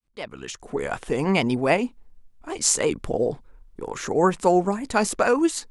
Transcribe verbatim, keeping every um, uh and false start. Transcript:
Devilish queer thing, anyway. I say, Paul, you're sure it's all right, I suppose?